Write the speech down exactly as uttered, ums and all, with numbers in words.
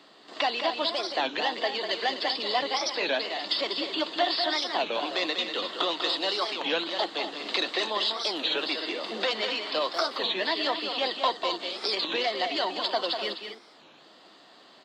Calidad postventa, gran taller de planchas sin largas esperas, servicio personalizado. Benedito, concesionario oficial Opel. Crecemos en servicio. Benedito, concesionario oficial Opel. Le espera en la vía Augusta doscientos.